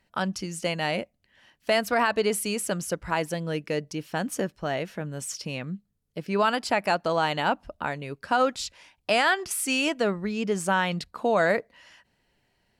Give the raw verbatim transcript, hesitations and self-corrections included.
on Tuesday night. Fans were happy to see some surprisingly good defensive play from this team. If you want to check out the lineup, our new coach, and see the redesigned court,